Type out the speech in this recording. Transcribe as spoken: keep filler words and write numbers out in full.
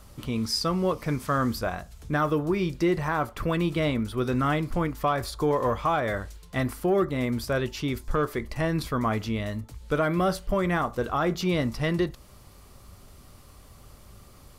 somewhat confirms that. Now the Wii did have twenty games with a nine point five score or higher, and four games that achieved perfect tens from I G N, but I must point out that I G N tended